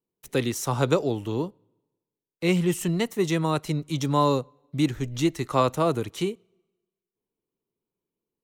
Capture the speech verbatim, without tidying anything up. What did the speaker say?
eftali sahabe olduğu, ehl-i sünnet ve cemaatin icmağı bir hüccet-i kâtâdır ki,